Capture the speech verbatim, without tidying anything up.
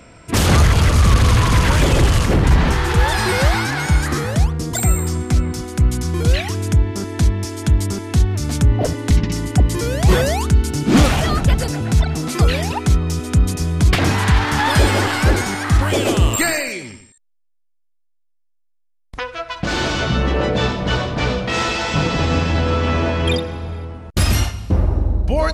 Board